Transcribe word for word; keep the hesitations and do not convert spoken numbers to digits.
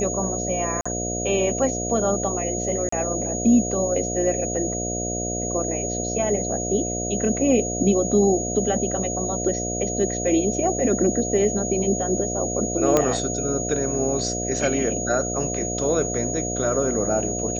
yo como sea, eh, pues puedo tomar el celular un ratito, este, de repente con redes sociales o así. Y creo que, digo, tú, tú platícame cómo tu es, es tu experiencia, pero creo que ustedes no tienen tanto esa No, oportunidad. nosotros no tenemos esa Eh, libertad, aunque todo depende, claro, del horario, porque